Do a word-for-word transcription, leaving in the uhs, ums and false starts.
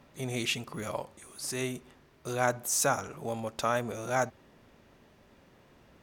In Haitian Creole, you say rad sal. One more time, rad.